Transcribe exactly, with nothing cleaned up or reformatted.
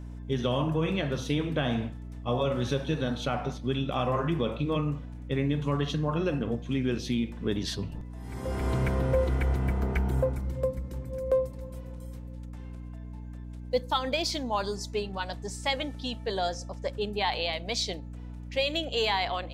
is ongoing. At the same time, our researchers and startups will are already working on an Indian foundation model, and hopefully we'll see it very soon. With foundation models being one of the seven key pillars of the India A I mission, training A I on